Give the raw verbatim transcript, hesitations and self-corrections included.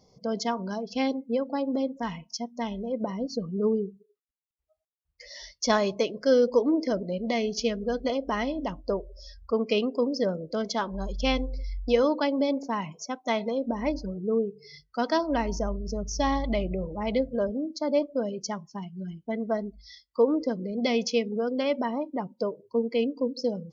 Tôn Trọng ngợi khen, nhiễu quanh bên phải, chắp tay lễ bái rồi lui. Trời Tịnh Cư cũng thường đến đây chiêm ngưỡng lễ bái, đọc tụng, cung kính cúng dường, tôn trọng ngợi khen, nhiễu quanh bên phải, chắp tay lễ bái rồi lui. Có các loài rồng, dược xoa đầy đủ oai đức lớn, cho đến người chẳng phải người, vân vân, cũng thường đến đây chiêm ngưỡng lễ bái, đọc tụng, cung kính cúng dường,